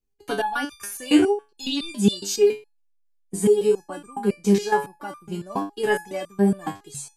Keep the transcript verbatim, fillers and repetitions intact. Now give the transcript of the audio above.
подавать к сыру или дичи», — заявила подруга, держа в руках вино и разглядывая надпись.